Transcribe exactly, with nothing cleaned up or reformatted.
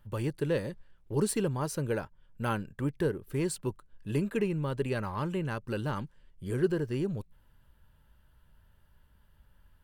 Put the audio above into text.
பயத்துல ஒரு சில மாசங்களா நான் ட்விட்டர், ஃபேஸ்புக், லின்க்டு இன் மாதிரியான ஆன்லைன் ஆப்லலாம் எழுதுறதையே மொ